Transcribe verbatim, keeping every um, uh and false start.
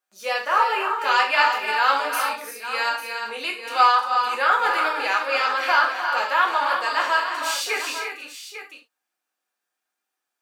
यदा वयं कार्यात् विरामं स्वीकृत्य मिलित्वा विरामदिनं यापयामः तदा मम दलः तुष्यति।